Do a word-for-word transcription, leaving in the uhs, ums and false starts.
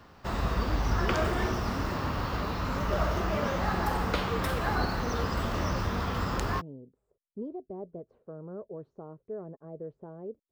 Need a bed that's firmer or softer on either side?